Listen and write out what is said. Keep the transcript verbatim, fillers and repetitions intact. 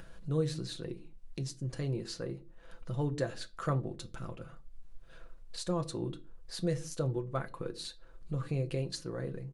Noiselessly, instantaneously, the whole desk crumbled to powder. Startled, Smith stumbled backwards, knocking against the railing.